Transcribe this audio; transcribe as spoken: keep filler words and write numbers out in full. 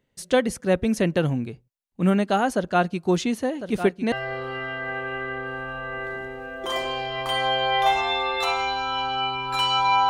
Stud scrapping centre होंगे। उन्होंने कहा सरकार की कोशिश है कि फिटनेस